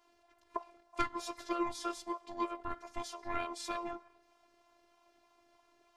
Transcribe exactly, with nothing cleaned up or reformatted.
Fitness Exam assessment delivered by Professor Graham Samuel.